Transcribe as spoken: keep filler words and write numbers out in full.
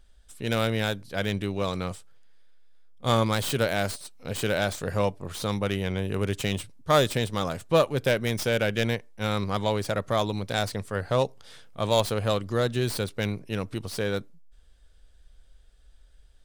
You know, I mean, I I didn't do well enough. Um, I should have asked. I should have asked for help or somebody, and it would have changed, probably changed my life. But with that being said, I didn't. Um, I've always had a problem with asking for help. I've also held grudges. That's been, you know, people say that